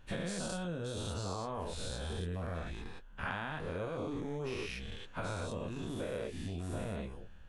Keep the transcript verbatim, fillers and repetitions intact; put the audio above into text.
I wish I fail.